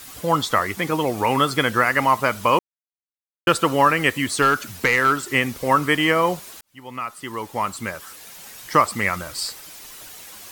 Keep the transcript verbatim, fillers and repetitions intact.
porn star. You think a little Rona's going to drag him off that boat? Just a warning, if you search bears in porn video, you will not see Roquan Smith. Trust me on this.